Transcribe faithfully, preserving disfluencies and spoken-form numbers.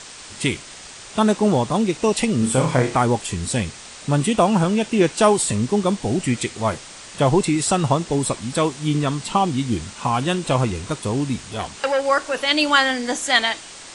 字。但係共和黨亦都稱唔上係大獲全勝，民主黨響一啲嘅州成功咁保住席位，就好似新罕布什爾州現任參議員夏恩就係贏得咗連任。I will work with anyone in the Senate